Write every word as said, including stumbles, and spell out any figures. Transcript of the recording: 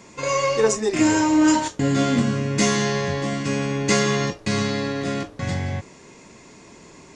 Tira sendiri.